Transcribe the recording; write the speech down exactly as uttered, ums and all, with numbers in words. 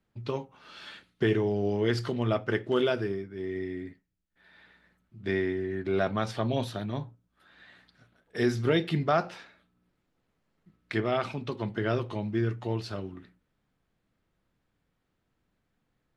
pero es como la precuela de, de, de la más famosa, ¿no? Es Breaking Bad, que va junto con pegado con Better Call Saul.